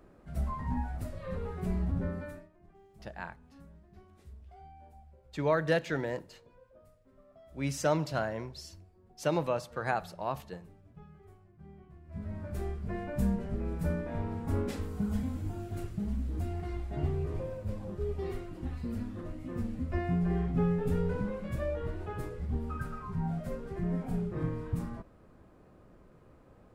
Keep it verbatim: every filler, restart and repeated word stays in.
to act. To our detriment, we sometimes, some of us perhaps often,